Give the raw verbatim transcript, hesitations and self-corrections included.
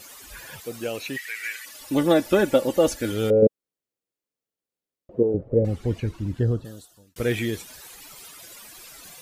od ďalších. Možno aj to je tá otázka, že priamo počatím, tehotenstvom prežije